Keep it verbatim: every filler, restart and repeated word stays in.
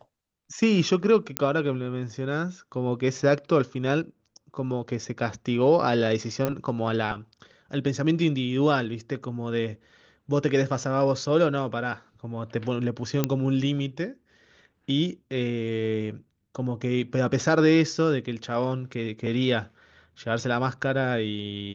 Sí, yo creo que ahora que me lo mencionás, como que ese acto al final, como que se castigó a la decisión, como a la, al pensamiento individual, ¿viste? Como de, vos te querés pasar a vos solo, no, pará, como te pu- le pusieron como un límite y eh, como que, pero a pesar de eso, de que el chabón que quería llevarse la máscara